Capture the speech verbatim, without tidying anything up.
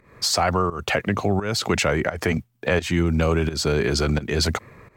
cyber or technical risk, which I, I think, as you noted, is a is an is a